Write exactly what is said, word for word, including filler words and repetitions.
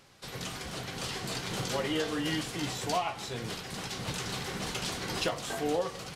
Why do you ever use these slots in Chuck's four?